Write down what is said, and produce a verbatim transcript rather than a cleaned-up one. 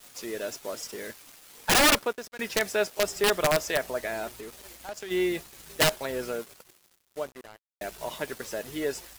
to get S plus tier. I don't want to put this many champs S plus tier, but honestly, I feel like I have to. Hasuyi definitely is a one v nine champ, one hundred percent. He is